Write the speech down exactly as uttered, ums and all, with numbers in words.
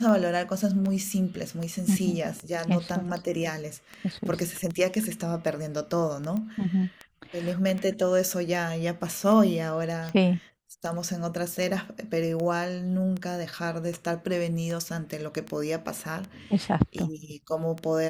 a valorar cosas muy simples, muy sencillas, uh-huh. ya no Eso tan es. materiales, Eso porque es. se sentía que se estaba perdiendo todo, ¿no? Uh-huh. Felizmente todo eso ya, ya pasó y ahora Sí, estamos en otras eras, pero igual nunca dejar de estar prevenidos ante lo que podía pasar exacto. y cómo poder